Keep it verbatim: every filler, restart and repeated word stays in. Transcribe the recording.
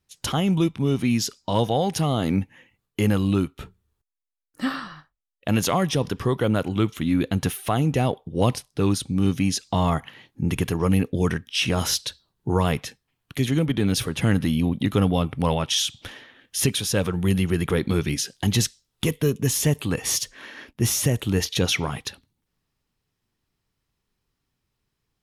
time loop movies of all time in a loop. And it's our job to program that loop for you and to find out what those movies are and to get the running order just right. Because you're going to be doing this for eternity. You, you're going to want, want to watch six or seven really, really great movies and just get the, the set list, the set list just right.